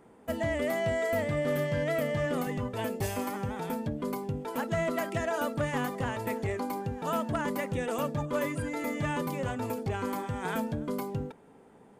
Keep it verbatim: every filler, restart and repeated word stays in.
Uganda abeda kero kwe akatekero okwatekero okukoizi akira nuta